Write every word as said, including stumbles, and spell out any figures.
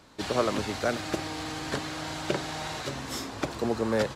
a la mexicana. Como que me